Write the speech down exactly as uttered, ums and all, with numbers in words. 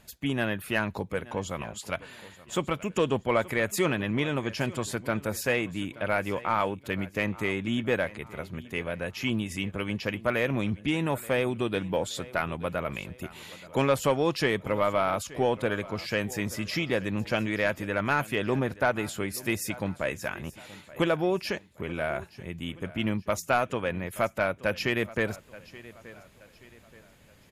spina nel fianco per Cosa Nostra, soprattutto dopo la creazione nel millenovecentosettantasei di Radio Out, emittente libera che trasmetteva da Cinisi in provincia di Palermo in pieno feudo del boss Tano Badalamenti. Con la sua voce provava a scuotere le coscienze in Sicilia denunciando i reati della mafia e l'omertà dei suoi stessi compaesani. Quella voce, quella di Peppino Impastato, venne fatta tacere per